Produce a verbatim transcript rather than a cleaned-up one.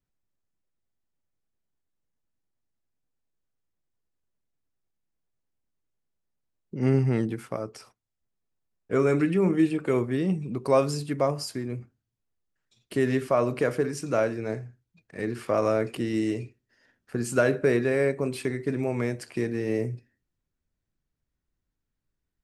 Uhum, de fato. Eu lembro de um vídeo que eu vi do Clóvis de Barros Filho, que ele fala o que é a felicidade, né? Ele fala que felicidade pra ele é quando chega aquele momento que ele